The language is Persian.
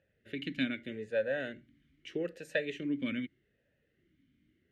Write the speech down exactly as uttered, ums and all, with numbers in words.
فکر ترقه میزدن چرت سگشون رو پاره می